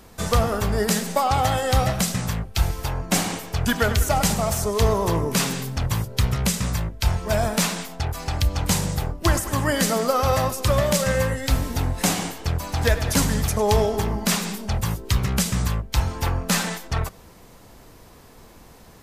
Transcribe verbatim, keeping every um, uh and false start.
Burning fire deep inside my soul, well, whispering a love story yet to be told.